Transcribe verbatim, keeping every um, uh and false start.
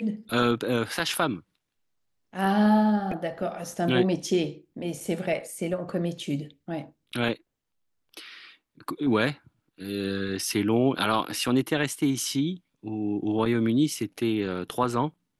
euh, euh, Sage-femme. Ah, d'accord, c'est un beau Ouais, métier, mais c'est vrai, c'est long comme étude. Ouais. ouais, ouais. Euh, c'est long. Alors, si on était resté ici, au, au Royaume-Uni, c'était euh, trois ans.